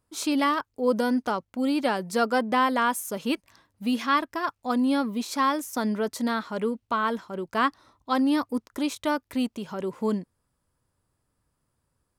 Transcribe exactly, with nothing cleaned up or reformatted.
तक्षशिला, ओदन्तपुरी र जगद्दालासहित विहारका अन्य विशाल संरचनाहरू पालहरूका अन्य उत्कृष्ट कृतिहरू हुन्।